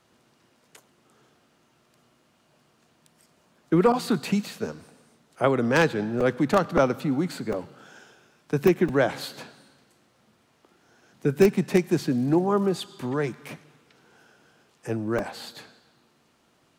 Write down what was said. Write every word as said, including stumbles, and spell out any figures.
It would also teach them, I would imagine, like we talked about a few weeks ago, that they could rest, that they could take this enormous break and rest.